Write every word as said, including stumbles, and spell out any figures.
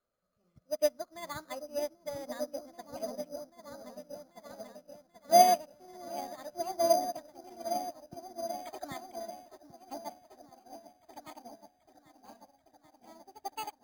ये फेसबुक में राम आईसीएस नाम के उसने तकिया है, फेसबुक में राम आईसीएस नाम है, ये आरोपी है